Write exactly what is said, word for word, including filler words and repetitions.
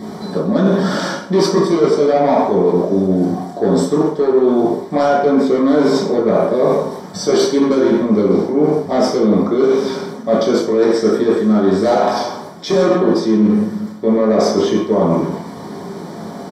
săptămâni. Discuțiile se leam acolo cu constructorul. Mai atenționez odată să schimbe ritmul de lucru, astfel încât acest proiect să fie finalizat cel puțin până la sfârșitul anului.